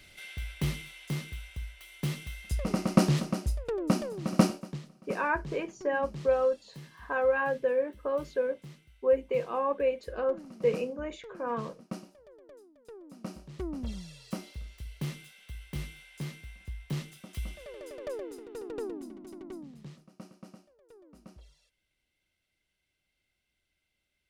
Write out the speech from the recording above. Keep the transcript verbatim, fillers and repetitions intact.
The act itself brought Haraldr closer with the orbit of the English crown.